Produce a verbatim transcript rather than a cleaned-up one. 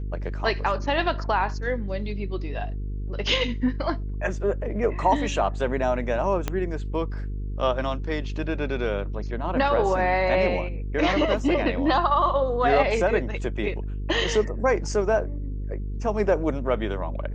like accomplishment. Like outside of a classroom, when do people do that? Like, As, uh, you know, coffee shops every now and again. Oh, I was reading this book, uh, and on page da da da da da. Like, you're not no impressing way. anyone. You're not impressing anyone. No way. You're upsetting to people. So right. So that, tell me that wouldn't rub you the wrong way.